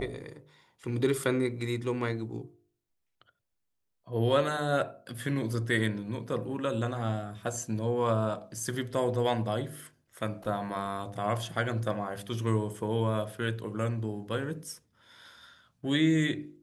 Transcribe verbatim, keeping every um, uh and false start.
في المدير الفني الجديد اللي هم هيجيبوه؟ هو انا في نقطتين. النقطه الاولى اللي انا حاسس ان هو السي في بتاعه طبعا ضعيف، فانت ما تعرفش حاجه، انت ما عرفتوش غيره، فهو فرقه اورلاندو بايرتس.